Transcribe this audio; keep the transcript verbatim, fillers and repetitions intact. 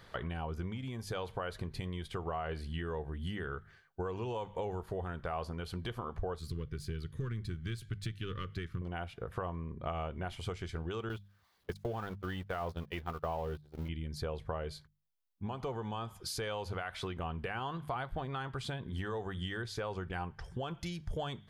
right now is the median sales price continues to rise year over year. We're a little over four hundred thousand. There's some different reports as to what this is. According to this particular update from the National from uh, National Association of Realtors, it's four hundred three thousand eight hundred dollars is the median sales price. Month over month, sales have actually gone down five point nine percent. Year over year, sales are down twenty point